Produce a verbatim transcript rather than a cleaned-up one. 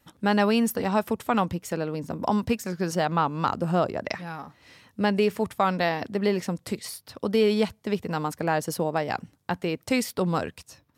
Men när Winston, jag hör fortfarande om Pixel eller Winston. Om Pixel skulle säga mamma, då hör jag det. Ja. Men det är fortfarande, det blir liksom tyst. Och det är jätteviktigt när man ska lära sig sova igen. Att det är tyst och mörkt.